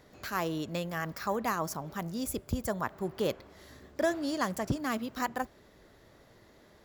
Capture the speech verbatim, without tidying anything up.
ไทยในงานเค้าท์ดาวน์ สองพันยี่สิบ ที่จังหวัดภูเก็ตเรื่องนี้หลังจากที่นายพิพัฒน์